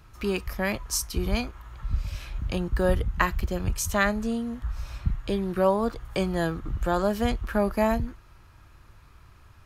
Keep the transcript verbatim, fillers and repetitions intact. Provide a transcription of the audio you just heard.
be a current student in good academic standing, enrolled in a relevant program,